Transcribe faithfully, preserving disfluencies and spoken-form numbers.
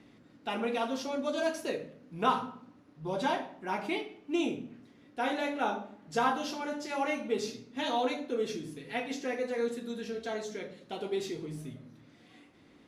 তার মানে কি আদর্শ মান বজায় রাখছে? না, বজায় রাখেনি। তাই লিখলাম যা আদর্শ মানের চেয়ে অনেক বেশি। হ্যাঁ, অনেক তো বেশি হয়েছে, এক ইস্টু একের জায়গায় হয়েছে দুই দশমিক চার ইস্টু এক, তা তো বেশি হয়েছে।